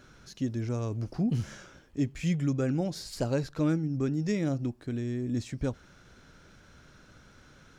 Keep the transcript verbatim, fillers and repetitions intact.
ce qui est déjà beaucoup. Et puis globalement, ça reste quand même une bonne idée, hein. Donc les, les super